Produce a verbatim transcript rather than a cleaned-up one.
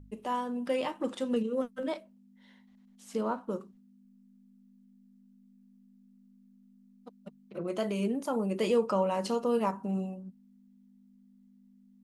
người ta gây áp lực cho mình luôn đấy, siêu áp lực. Kiểu người ta đến xong rồi người ta yêu cầu là cho tôi gặp